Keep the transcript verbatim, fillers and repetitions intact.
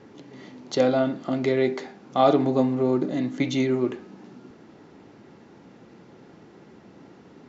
Jalan Anggerek, Arumugam Road and Fiji Road.